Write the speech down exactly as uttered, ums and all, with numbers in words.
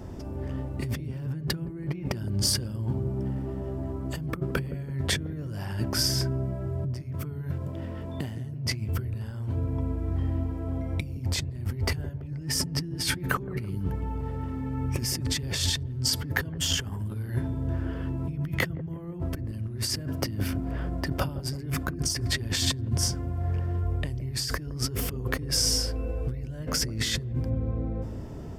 if you haven't already done so, and prepare to relax deeper and deeper now. Each and every time you listen to this recording, the suggestions become stronger. You become more open and receptive to positive, good suggestions, and your skills of focus, relaxation,